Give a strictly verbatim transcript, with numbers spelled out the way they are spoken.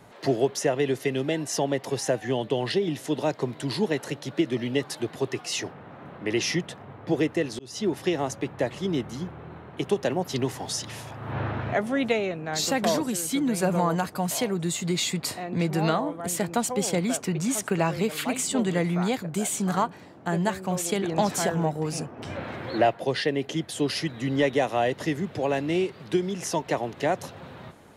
Pour observer le phénomène sans mettre sa vue en danger, il faudra comme toujours être équipé de lunettes de protection. Mais les chutes pourraient-elles aussi offrir un spectacle inédit et totalement inoffensif. Chaque jour ici, nous avons un arc-en-ciel au-dessus des chutes. Mais demain, certains spécialistes disent que la réflexion de la lumière dessinera un arc-en-ciel entièrement rose. La prochaine éclipse aux chutes du Niagara est prévue pour l'année deux mille cent quarante-quatre.